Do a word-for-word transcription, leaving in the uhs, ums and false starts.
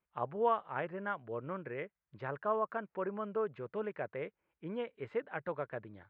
ᱟᱵᱚᱣᱟᱜ ᱟᱭ ᱨᱮᱱᱟᱜ ᱵᱚᱨᱱᱚᱱ ᱨᱮ ᱡᱷᱟᱞᱠᱟᱣ ᱟᱠᱟᱱ ᱯᱚᱨᱤᱢᱟᱱ ᱫᱚ ᱡᱚᱛᱚ ᱞᱮᱠᱟᱛᱮ ᱤᱧᱮ ᱮᱥᱮᱫ ᱟᱴᱚᱠ ᱟᱠᱟᱫᱤᱧᱟᱹ ᱾